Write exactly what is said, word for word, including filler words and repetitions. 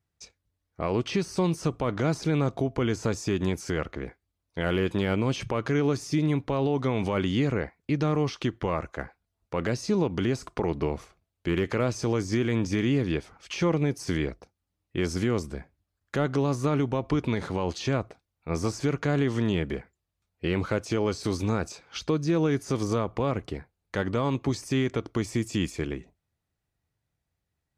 А лучи солнца погасли на куполе соседней церкви. А летняя ночь покрылась синим пологом вольеры и дорожки парка. Погасила блеск прудов. Перекрасила зелень деревьев в черный цвет. И звезды, как глаза любопытных волчат, засверкали в небе. Им хотелось узнать, что делается в зоопарке, когда он пустеет от посетителей.